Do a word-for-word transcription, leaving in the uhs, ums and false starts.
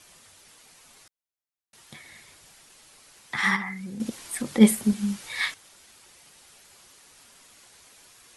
はい、そうですね。